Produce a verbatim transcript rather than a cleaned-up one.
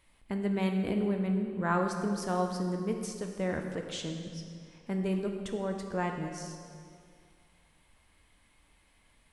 And the men and women roused themselves in the midst of their afflictions, and they looked towards gladness.